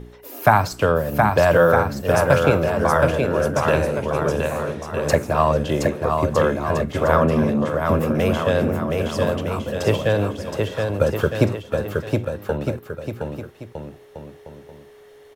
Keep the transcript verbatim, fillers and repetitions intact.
faster and faster, better, faster, especially in the environment where today, technology, technology, people are kind of drowning in information, information, competition, competition. But for people, but for people, for people, for people, for people.